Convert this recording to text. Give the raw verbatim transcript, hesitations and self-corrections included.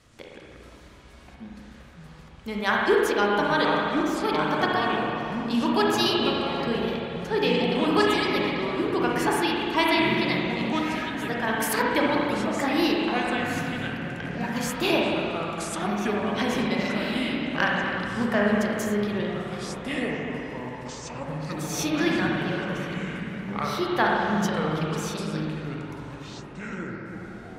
ね、ね、あ、うんちが温まるの。すごいね、温かいの。居心地いいの、トイレ。トイレ居心地いいんだけど、うんこが臭すぎて滞在できない。だから臭って思って一回なんかして配信であもう一回うんちが続けるしんどいなっていう話ヒーターのうんちは結構しんどい。